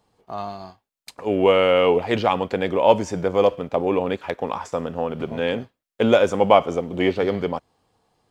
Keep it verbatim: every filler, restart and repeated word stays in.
اه وهيرجع على مونتينيجرو. اوبفيسلي الديفلوبمنت تبعوله هونيك حيكون احسن من هون بلبنان، الا اذا ما بعرف اذا بده يرجع يمضي مع